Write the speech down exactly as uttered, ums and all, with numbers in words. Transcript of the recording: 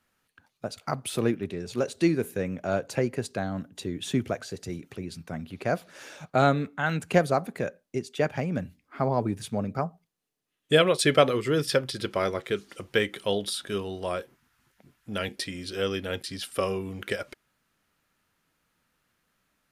Let's absolutely do this. Let's do the thing. Uh, take us down to Suplex City, please, and thank you, Kev. Um, and Kev's advocate, it's Jeb Heyman. How are we this morning, pal? Yeah, I'm not too bad. I was really tempted to buy like a, a big old school, like nineties, early nineties phone, get a